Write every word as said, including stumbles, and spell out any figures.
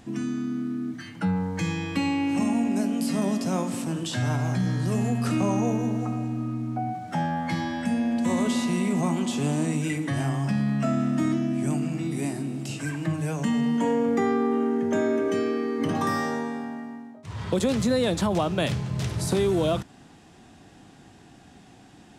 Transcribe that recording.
我们走到分岔路口，多希望这一秒永远停留。我觉得你今天演唱完美，所以我要。